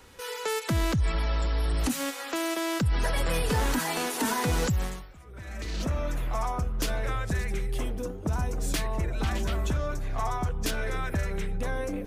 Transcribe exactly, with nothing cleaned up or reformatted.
Keep the lights on.